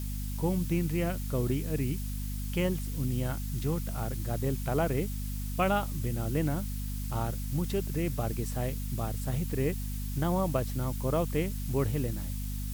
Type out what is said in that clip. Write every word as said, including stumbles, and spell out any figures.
ᱠᱚᱢ ᱫᱤᱱ ᱨᱮᱭᱟᱜ ᱠᱟᱹᱣᱰᱤ ᱟᱹᱨᱤ ᱠᱮᱞᱥ ᱩᱱᱤᱭᱟᱜ ᱡᱳᱴ ᱟᱨ ᱜᱟᱫᱮᱞ ᱛᱟᱞᱟᱨᱮ ᱯᱟᱲᱟᱜ ᱵᱮᱱᱟᱣ ᱞᱮᱱᱟ ᱟᱨ ᱢᱩᱪᱟᱹᱫ ᱨᱮ ᱵᱟᱨᱜᱮᱥᱟᱭ ᱵᱟᱨ ᱥᱟᱹᱦᱤᱛ ᱨᱮ ᱱᱟᱣᱟ ᱵᱟᱪᱷᱱᱟᱣ ᱠᱚᱨᱟᱣ ᱛᱮ ᱵᱚᱲᱦᱮ ᱞᱮᱱᱟᱭ ᱾